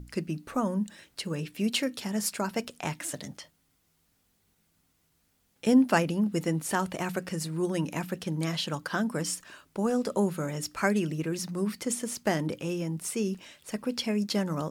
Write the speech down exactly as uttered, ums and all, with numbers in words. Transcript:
could be prone to a future catastrophic accident. Infighting within South Africa's ruling African National Congress boiled over as party leaders moved to suspend A N C Secretary General